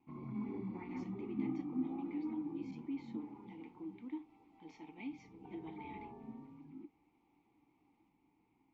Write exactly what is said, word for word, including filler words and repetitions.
Les activitats econòmiques del municipi són l'agricultura, els serveis i el balneari.